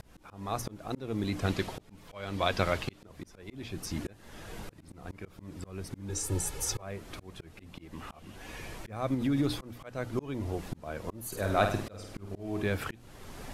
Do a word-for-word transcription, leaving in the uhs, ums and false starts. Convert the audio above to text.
Hamas und andere militante Gruppen feuern weiter Raketen auf israelische Ziele. Bei diesen Angriffen soll es mindestens zwei Tote gegeben haben. Wir haben Julius von Freytag-Loringhofen bei uns. Er leitet das Büro der Friedens